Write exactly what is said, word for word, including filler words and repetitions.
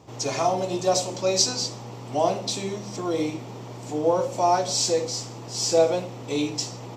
to how many decimal places? one, two, three, four, five, six, seven, eight,